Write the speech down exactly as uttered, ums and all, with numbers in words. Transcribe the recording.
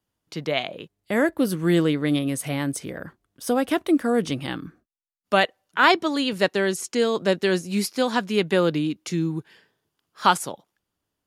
today. Eric was really wringing his hands here, so I kept encouraging him. But I believe that there is still, that there's, you still have the ability to hustle.